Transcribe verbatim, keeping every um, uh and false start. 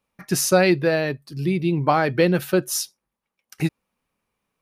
to say that leading by benefits